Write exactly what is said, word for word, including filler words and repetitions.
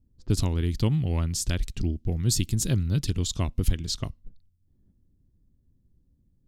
detaljrikdom og en sterk tro på musikkens evne til å skape fellesskap.